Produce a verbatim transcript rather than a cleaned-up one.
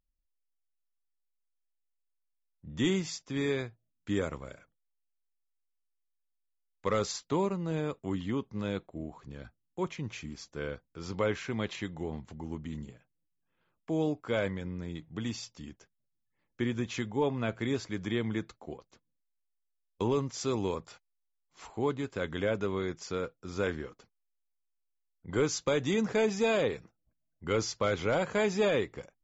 Действие первое. Просторная, уютная кухня, очень чистая, с большим очагом в глубине. Пол каменный, блестит. Перед очагом на кресле дремлет кот. Ланцелот входит, оглядывается, зовет. «Господин хозяин! Госпожа хозяйка!